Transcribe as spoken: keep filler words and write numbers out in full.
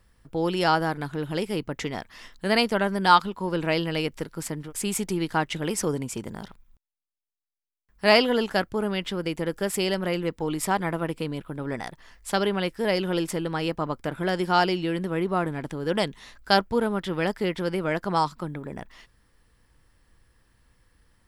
போலி ஆதார் நகல்களை கைப்பற்றினர். இதனைத் தொடர்ந்து நாகர்கோவில் ரயில் நிலையத்திற்கு சென்று சிசிடிவி காட்சிகளை சோதனை செய்தனர். ரயில்களில் கற்பூரம் ஏற்றுவதை தடுக்க சேலம் ரயில்வே போலீசார் நடவடிக்கை மேற்கொண்டுள்ளனர். சபரிமலைக்கு ரயில்களில் செல்லும் ஐயப்ப பக்தர்கள் அதிகாலையில் எழுந்து வழிபாடு நடத்துவதுடன் கற்பூரம் மற்றும் விளக்கு ஏற்றுவதை வழக்கமாக கொண்டுள்ளனர்.